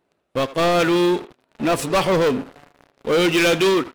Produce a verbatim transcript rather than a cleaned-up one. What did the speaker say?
فقالوا نفضحهم ويجلدون